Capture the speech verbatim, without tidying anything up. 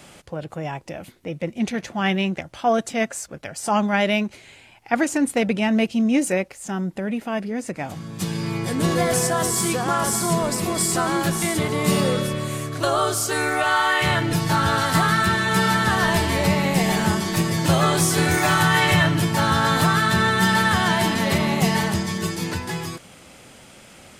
politically active. They've been intertwining their politics with their songwriting ever since they began making music some thirty-five years ago. And unless I seek my source for some definitive, closer I am to find, yeah. Closer I am to find, yeah.